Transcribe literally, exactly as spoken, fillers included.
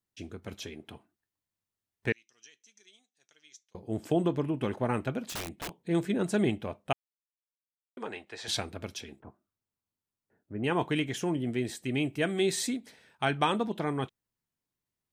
cinque per cento. Per i progetti green è previsto un fondo perduto al quaranta per cento e un finanziamento a tasso permanente sessanta per cento. Veniamo a quelli che sono gli investimenti ammessi. Al bando potranno accedere